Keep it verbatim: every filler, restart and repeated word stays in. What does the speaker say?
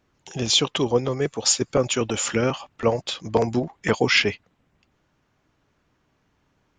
Il est surtout renommé pour ses peintures de fleurs, plantes, bambous et rochers.